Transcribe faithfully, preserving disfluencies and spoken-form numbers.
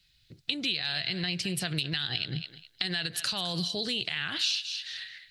India in nineteen seventy-nine, and that it's called Holy Ash.